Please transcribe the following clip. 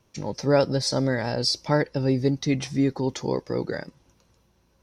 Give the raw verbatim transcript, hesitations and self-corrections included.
Throughout the summer as part of a vintage vehicle tour program.